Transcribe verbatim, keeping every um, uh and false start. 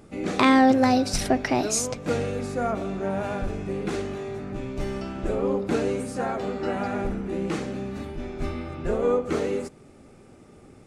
our lives for Christ.